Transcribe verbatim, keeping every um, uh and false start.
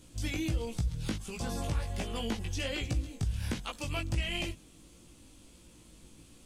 feels. So just like an O J, I put my game